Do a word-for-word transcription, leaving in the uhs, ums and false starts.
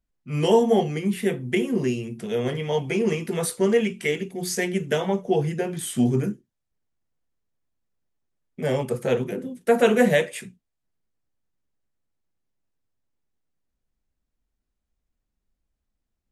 Normalmente é bem lento, é um animal bem lento, mas quando ele quer, ele consegue dar uma corrida absurda. Não, tartaruga, tartaruga é réptil.